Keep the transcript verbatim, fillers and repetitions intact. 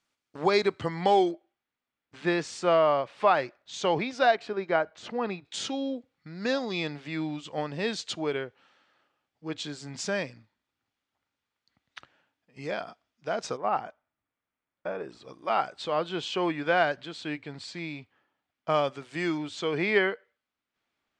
way to promote this uh, fight. So he's actually got twenty-two million views on his Twitter, which is insane. Yeah, that's a lot. That is a lot. So I'll just show you that just so you can see uh, the views. So here,